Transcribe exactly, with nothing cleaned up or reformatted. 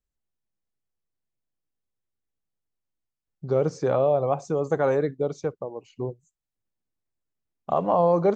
جارسيا، اه انا بحسب قصدك على ايريك جارسيا بتاع برشلونة. اه ما هو